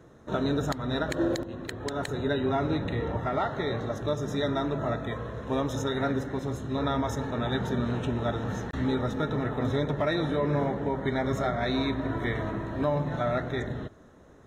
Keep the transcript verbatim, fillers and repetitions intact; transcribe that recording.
también de esa manera y que pueda seguir ayudando y que ojalá que las cosas se sigan dando para que podamos hacer grandes cosas, no nada más en Conalep, sino en muchos lugares más. Mi respeto, mi reconocimiento para ellos, yo no puedo opinar de esa ahí porque no, la verdad que